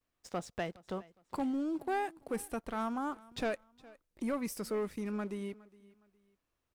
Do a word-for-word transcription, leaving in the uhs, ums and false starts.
questo aspetto. Comunque questa trama, cioè io ho visto solo il film di